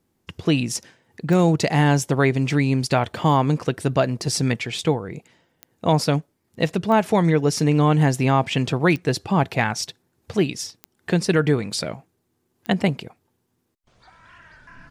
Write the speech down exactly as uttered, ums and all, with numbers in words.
please go to as the raven dreams dot com and click the button to submit your story. Also, if the platform you're listening on has the option to rate this podcast, please consider doing so. And thank you.